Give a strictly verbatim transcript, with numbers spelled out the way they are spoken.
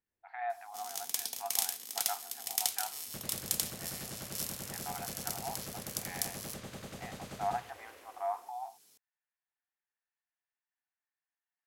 gente, bueno, obviamente trato de sacarte esa información eh, siempre obviamente te lo doy, así que eso, la verdad que a mi último trabajo